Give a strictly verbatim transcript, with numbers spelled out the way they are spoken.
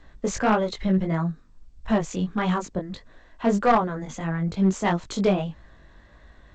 The Scarlet Pimpernel, Percy, my husband, has gone on this errand himself to-day.